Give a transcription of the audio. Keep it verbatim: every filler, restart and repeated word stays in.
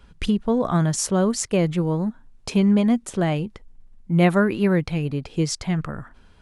People on a slow schedule, ten minutes late, never irritated his temper.